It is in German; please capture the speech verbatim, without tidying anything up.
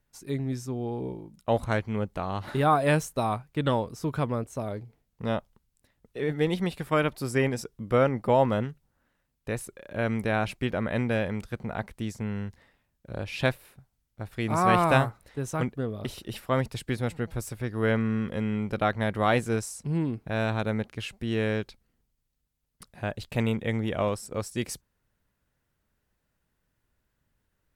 Ist irgendwie so... Auch halt nur da. Ja, er ist da. Genau, so kann man es sagen. Ja. Wen ich mich gefreut habe zu sehen, ist Burn Gorman. Des, ähm, der spielt am Ende im dritten Akt diesen äh, Chef äh, Friedenswächter. Ah, der sagt und mir was. Ich, ich freue mich, der spielt zum Beispiel Pacific Rim, in The Dark Knight Rises hm. äh, hat er mitgespielt. Äh, ich kenne ihn irgendwie aus, aus The Exp-